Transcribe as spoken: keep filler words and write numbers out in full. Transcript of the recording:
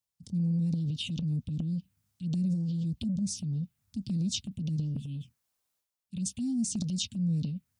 К нему Мария вечернюю порой одаривал ее то бусами, то колечко подарил ей. Растаяло сердечко Мари,